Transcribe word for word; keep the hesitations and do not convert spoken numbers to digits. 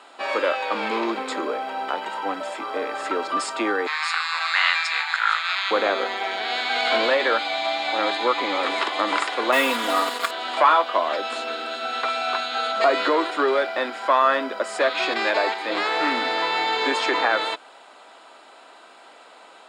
put a, a mood to it. Like if one fe it feels mysterious or romantic or whatever. And later, when I was working on, on the Spillane uh, file cards, I'd go through it and find a section that I'd think, hmm, this should have